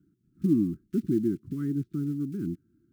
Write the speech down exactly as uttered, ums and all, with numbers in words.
Hmm, this may be the quietest I've ever been.